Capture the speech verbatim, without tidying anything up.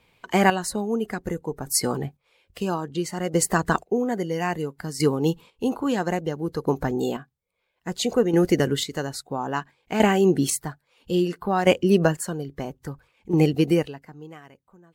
Era la sua unica preoccupazione, che oggi sarebbe stata una delle rare occasioni in cui avrebbe avuto compagnia. A cinque minuti dall'uscita da scuola era in vista e il cuore gli balzò nel petto nel vederla camminare con